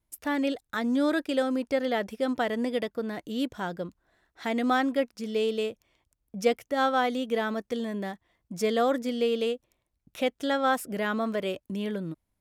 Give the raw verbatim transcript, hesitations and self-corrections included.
രാജസ്ഥാനിൽ അഞ്ഞൂറ് കിലോമീറ്ററിലധികം പരന്നുകിടക്കുന്ന ഈ ഭാഗം ഹനുമാൻഗഢ് ജില്ലയിലെ ജഖ്ദാവാലി ഗ്രാമത്തിൽ നിന്ന് ജലോർ ജില്ലയിലെ ഖെത്ലവാസ് ഗ്രാമം വരെ നീളുന്നു.